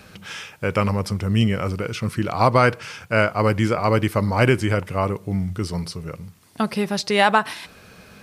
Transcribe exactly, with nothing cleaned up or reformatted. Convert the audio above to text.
äh, dann nochmal zum Termin gehen. Also da ist schon viel Arbeit, äh, aber diese Arbeit, die vermeidet sie halt gerade, um gesund zu werden. Okay, verstehe. Aber